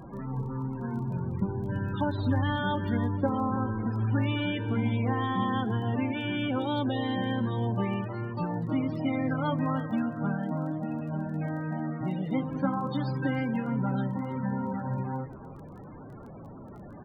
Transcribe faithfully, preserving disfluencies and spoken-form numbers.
Hush now, drift off to sleep. Reality or memory. Don't be scared of what you find. Yeah, it's all just in your mind.